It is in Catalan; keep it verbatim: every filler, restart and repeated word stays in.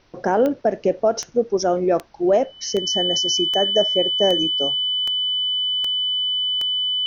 No cal perquè pots proposar un lloc web sense necessitat de fer-te editor.